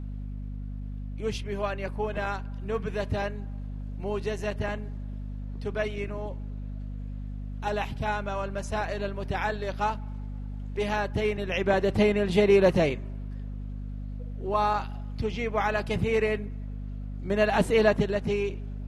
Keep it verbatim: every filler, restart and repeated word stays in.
يشبه أن يكون نبذة موجزة تبين الأحكام والمسائل المتعلقة بهاتين العبادتين الجليلتين، وتجيب على كثير من الأسئلة التي